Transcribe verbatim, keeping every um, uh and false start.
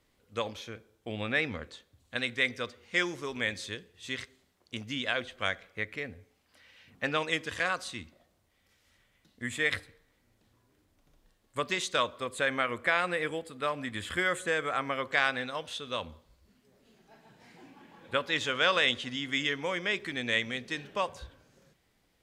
Damse ondernemert. En ik denk dat heel veel mensen zich in die uitspraak herkennen. En dan integratie. U zegt, wat is dat? Dat zijn Marokkanen in Rotterdam die de schurft hebben aan Marokkanen in Amsterdam. Dat is er wel eentje die we hier mooi mee kunnen nemen in het debat.